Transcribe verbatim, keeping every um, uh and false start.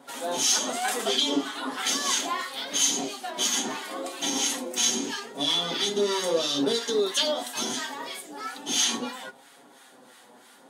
Oh, mundur, mundur,